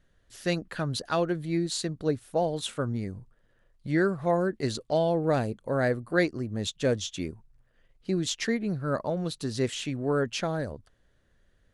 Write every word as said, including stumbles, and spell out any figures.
think comes out of you simply falls from you. Your heart is all right, or I have greatly misjudged you." He was treating her almost as if she were a child.